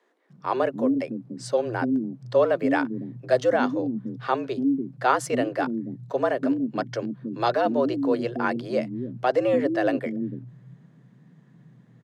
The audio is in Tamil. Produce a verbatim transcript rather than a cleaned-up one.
அமர்கோட்டை, சோம்நாத், தோலவிரா, கஜுராஹோ, ஹம்பி, காசிரங்கா, குமரகம் மற்றும் மகாபோதி கோயில் ஆகிய பதினேழு தலங்கள்